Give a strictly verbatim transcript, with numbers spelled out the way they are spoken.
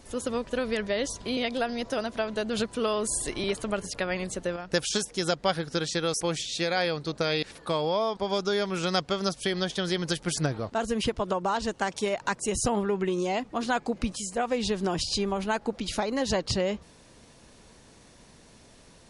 To osobą, którą uwielbiasz i jak dla mnie to naprawdę duży plus i jest to bardzo ciekawa inicjatywa. Te wszystkie zapachy, które się rozpościerają tutaj w koło, powodują, że na pewno z przyjemnością zjemy coś pysznego. Bardzo mi się podoba, że takie akcje są w Lublinie. Można kupić zdrowej żywności, można kupić fajne rzeczy.